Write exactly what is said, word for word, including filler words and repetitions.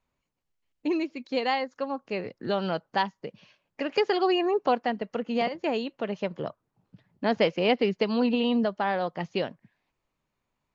y ni siquiera es como que lo notaste. Creo que es algo bien importante porque ya desde ahí, por ejemplo, no sé, si ella se viste muy lindo para la ocasión